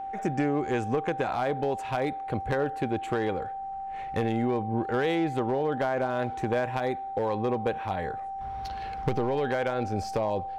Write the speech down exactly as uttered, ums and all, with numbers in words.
What to do is look at the eye bolt's height compared to the trailer, and then you will raise the roller guide on to that height or a little bit higher. With the roller guide ons installed,